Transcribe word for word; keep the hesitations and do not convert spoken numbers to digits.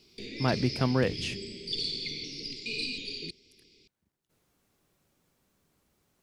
might become rich.